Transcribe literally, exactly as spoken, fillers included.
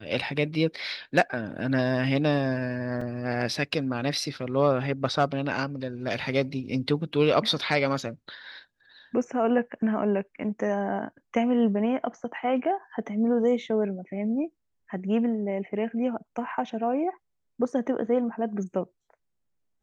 الحاجات دي. لا، انا هنا ساكن مع نفسي، فاللي هو هيبقى صعب ان انا اعمل ال- الحاجات دي. انت ممكن تقولي ابسط حاجه مثلا؟ بص هقولك انا هقولك انت تعمل البانيه ابسط حاجه هتعمله زي الشاورما، فاهمني؟ هتجيب ال- الفراخ دي وهتقطعها شرايح. بص هتبقى زي المحلات بالظبط.